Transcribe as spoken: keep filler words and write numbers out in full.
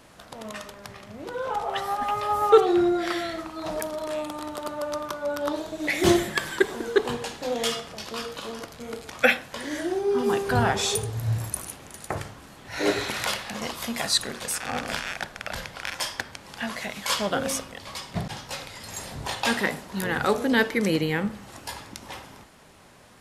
Oh my gosh. I didn't think I screwed this on. Okay, hold on a second. Okay, you want to open up your medium.